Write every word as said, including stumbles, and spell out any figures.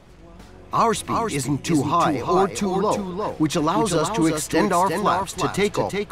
Our speed, Our speed isn't too isn't high, too high or, too, or low, too low, which allows, which allows us to extend, to extend our flaps, flaps to take off.